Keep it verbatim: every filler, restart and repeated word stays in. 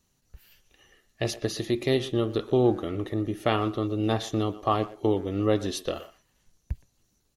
A specification of the organ can be found on the National Pipe Organ Register.